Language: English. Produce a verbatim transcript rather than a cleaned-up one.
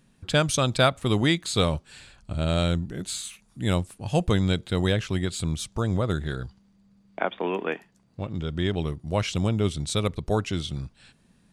Temps on tap for the week, so uh, it's, you know, hoping that uh, we actually get some spring weather here. Absolutely. Wanting to be able to wash some windows and set up the porches and